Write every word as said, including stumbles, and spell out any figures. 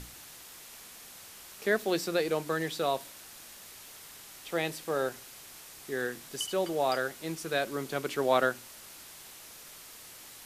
Carefully, so that you don't burn yourself, transfer your distilled water into that room temperature water.